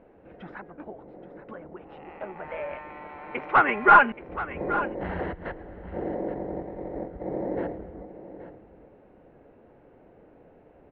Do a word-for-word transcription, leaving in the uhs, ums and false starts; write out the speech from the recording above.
Just have reports. Just that Blair Witch is over there. It's coming! Run! It's coming! Run!